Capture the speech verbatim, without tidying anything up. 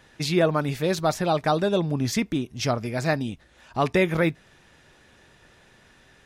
I el manifest va ser l'alcalde del municipi, Jordi Gaseni. El text reitera